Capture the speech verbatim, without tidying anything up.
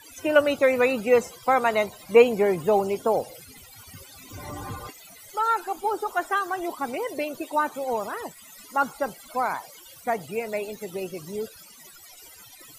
kilometer radius permanent danger zone ito. Mga kapuso, kasama nyo kami twenty-four oras. Mag-subscribe sa G M A Integrated News